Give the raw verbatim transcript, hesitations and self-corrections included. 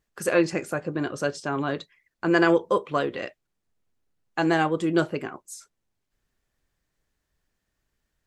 because it only takes like a minute or so to download. And then I will upload it. And then I will do nothing else.